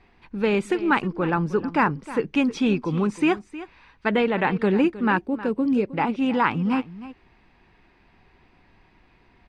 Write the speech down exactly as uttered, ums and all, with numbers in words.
về sức mạnh của lòng dũng cảm, sự kiên trì của môn xiếc. Và đây là đoạn clip mà Quốc cơ Quốc nghiệp đã ghi lại ngay